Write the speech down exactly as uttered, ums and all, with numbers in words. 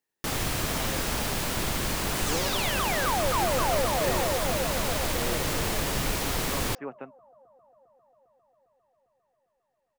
Sí, bastante.